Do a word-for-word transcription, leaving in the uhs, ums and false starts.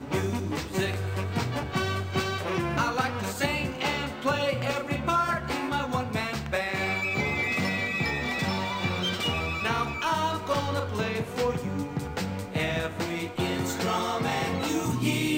music. I like to sing and play every part in my one-man band. Now I'm gonna play for you every instrument you hear.